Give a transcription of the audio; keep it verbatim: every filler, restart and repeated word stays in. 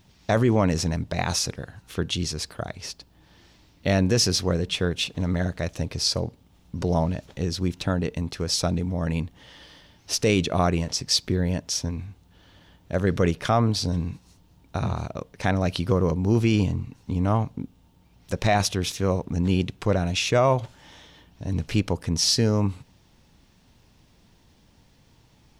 Everyone is an ambassador for Jesus Christ. And this is where the church in America, I think, is so blown it, is we've turned it into a Sunday morning stage audience experience, and everybody comes and uh, kind of like you go to a movie, and, you know, the pastors feel the need to put on a show, and the people consume